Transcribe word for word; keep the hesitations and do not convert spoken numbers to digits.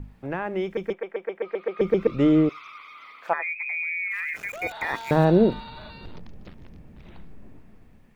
หน้านี้ก็ดีนั้น